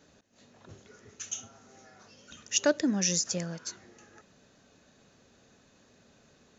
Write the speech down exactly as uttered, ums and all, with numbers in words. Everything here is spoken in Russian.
что ты можешь сделать